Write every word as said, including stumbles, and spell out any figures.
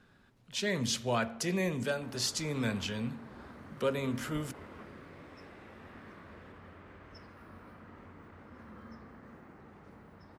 James Watt didn't invent the steam engine, but he improved